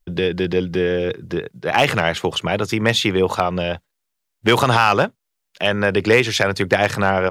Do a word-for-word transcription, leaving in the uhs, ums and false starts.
de, de, de, de, de, de eigenaar is volgens mij, dat hij Messi wil gaan, uh, wil gaan halen. En uh, de Glazers zijn natuurlijk de eigenaar